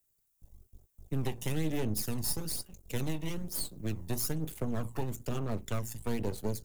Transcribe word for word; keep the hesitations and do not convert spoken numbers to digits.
In the Canadian census, Canadians with descent from Afghanistan are classified as West